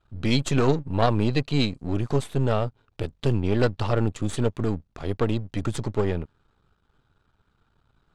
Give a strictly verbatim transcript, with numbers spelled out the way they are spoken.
బీచ్లో మా మీదకి ఉరికొస్తున్న పెద్ద నీళ్ళ ధారను చూసినప్పుడు భయపడి బిగుసుకుపోయాను.